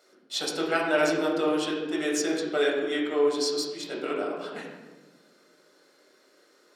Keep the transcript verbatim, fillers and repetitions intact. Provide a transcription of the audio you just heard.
Častokrát narazím na to, že ty věci mi připadají jako, jako, že se spíš neprodávají.